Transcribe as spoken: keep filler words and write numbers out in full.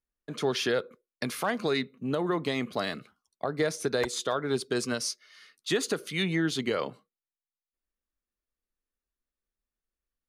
mentorship, and frankly, no real game plan. Our guest today started his business just a few years ago.